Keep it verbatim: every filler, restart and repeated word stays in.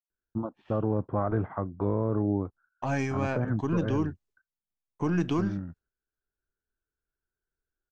محمد ثروت وعلي الحجار وانا ايوه، فاهم كل دول سؤال. كل دول امم